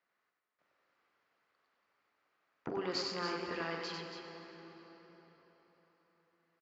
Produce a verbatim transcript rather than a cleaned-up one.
пуля снайпера один.